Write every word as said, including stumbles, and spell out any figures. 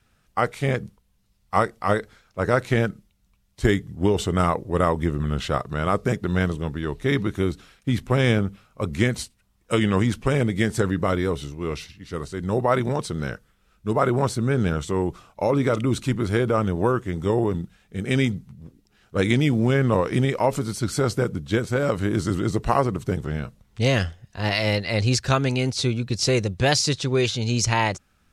I can't, I, I like I can't take Wilson out without giving him a shot, man. I think the man is going to be okay because he's playing against, you know, he's playing against everybody else as well. Should I say? Nobody wants him there. Nobody wants him in there. So all he got to do is keep his head down and work and go. And, and any like any win or any offensive success that the Jets have is is, is a positive thing for him. Yeah, and and he's coming into, you could say, the best situation he's had